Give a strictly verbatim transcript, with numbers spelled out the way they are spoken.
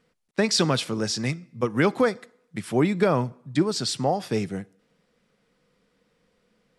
Thanks so much for listening. But real quick, before you go, do us a small favor.